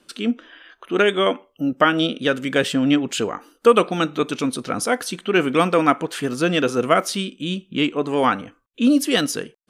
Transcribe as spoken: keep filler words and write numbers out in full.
którego pani Jadwiga się nie uczyła. To dokument dotyczący transakcji, który wyglądał na potwierdzenie rezerwacji i jej odwołanie. I nic więcej.